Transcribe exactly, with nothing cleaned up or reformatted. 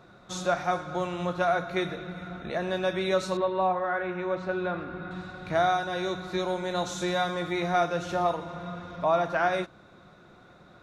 مستحب متأكد، لأن النبي صلى الله عليه وسلم كان يكثر من الصيام في هذا الشهر. قالت عائشة